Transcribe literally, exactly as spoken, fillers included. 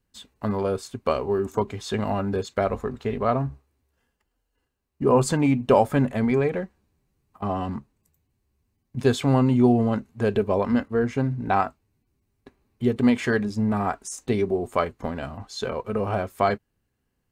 on the list, but we're focusing on this battle for Bikini Bottom. You also need Dolphin Emulator. Um, this one you'll want the development version, not you have to make sure it is not stable five point oh. So it'll have five.